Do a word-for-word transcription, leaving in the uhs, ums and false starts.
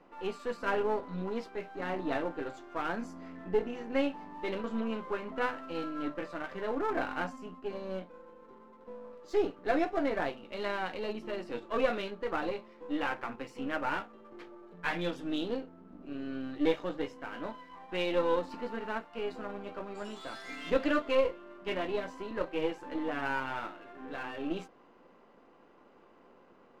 Eso es algo muy especial y algo que los fans de Disney tenemos muy en cuenta en el personaje de Aurora. Así que sí, la voy a poner ahí, en la, en la lista de deseos. Obviamente, ¿vale? La campesina va años mil mmm, lejos de esta, ¿no? Pero sí que es verdad que es una muñeca muy bonita. Yo creo que quedaría así lo que es la, la lista